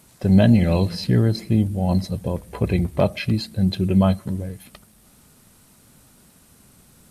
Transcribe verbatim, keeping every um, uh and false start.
The manual seriously warns about putting budgies into the microwave.